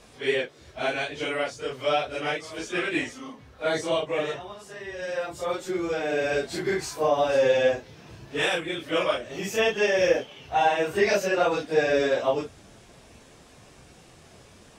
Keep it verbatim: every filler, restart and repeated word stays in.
here and uh, enjoy the rest of uh, the night's festivities. Thanks a lot, brother. I want to say uh, I'm sorry to uh, to Gooks for. Uh, yeah, we didn't feel like it. He said, uh, I think I said I would, uh, I would.